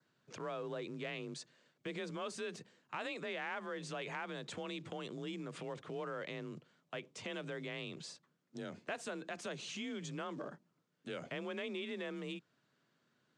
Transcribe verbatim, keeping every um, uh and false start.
throw late in games. Because most of the, t- I think they average like having a twenty point lead in the fourth quarter in like ten of their games. Yeah, that's a that's a huge number. Yeah, and when they needed him, he